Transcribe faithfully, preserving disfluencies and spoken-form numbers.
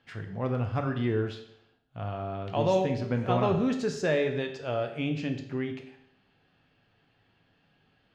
tree. More than one hundred years, uh, these although, things have been going although on. Although who's to say that uh, ancient Greek